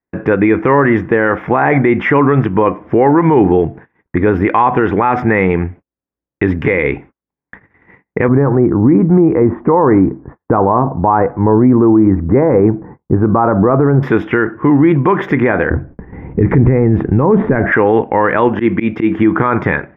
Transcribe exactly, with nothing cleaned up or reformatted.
Uh, the authorities there flagged a children's book for removal because the author's last name is gay. Evidently, Read Me a Story, Stella, by Marie Louise Gay, is about a brother and sister who read books together. It contains no sexual or L G B T Q content.